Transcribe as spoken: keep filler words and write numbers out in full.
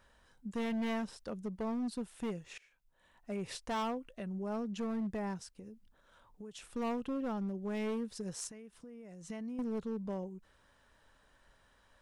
their nest of the bones of fish, a stout and well-joined basket, which floated on the waves as safely as any little boat.